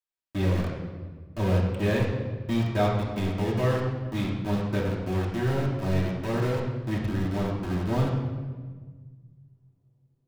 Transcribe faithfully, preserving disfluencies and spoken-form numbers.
O S J, two Southeast Boulevard, Suite one seven four zero, Miami, Florida, three three one three one.